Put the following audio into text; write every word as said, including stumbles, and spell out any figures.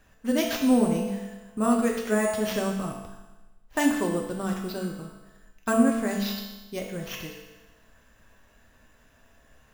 The next morning, Margaret dragged herself up, thankful that the night was over, unrefreshed yet rested.